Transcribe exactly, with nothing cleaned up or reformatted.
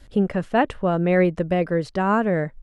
Hinkafetwa married the beggar's daughter.